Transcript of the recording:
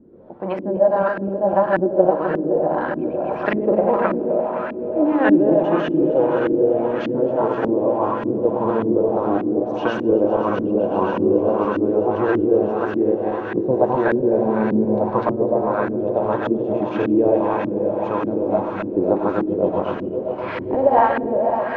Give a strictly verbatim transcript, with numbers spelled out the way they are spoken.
Nie zadawałam, nie zadawałam, nie zadawałam, nie zadawałam, nie zadawałam. Nie, większość myślę, że zawsze mówiła dokumentowana z przeszłego lat, że to są takie początkowane, że tam najczęściej się przebijają przy okazji tych zakładów. Ale